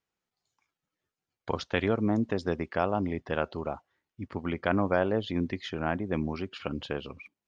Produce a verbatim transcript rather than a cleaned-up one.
Posteriorment es dedicà a la literatura i publicà novel·les i un diccionari de músics francesos.